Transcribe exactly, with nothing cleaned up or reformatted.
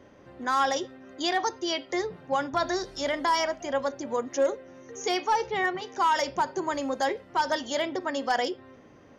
நாளை இருபத்தி எட்டு ஒன்பது இரண்டாயிரத்தி இருபத்தி ஒன்று செவ்வாய்க்கிழமை காலை பத்து மணி முதல் பகல் இரண்டு மணி வரை